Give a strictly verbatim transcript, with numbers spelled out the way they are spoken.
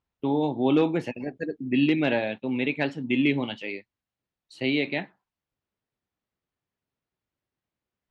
तो वो लोग ज्यादातर दिल्ली में रहे, तो मेरे ख्याल से दिल्ली होना चाहिए। सही है क्या?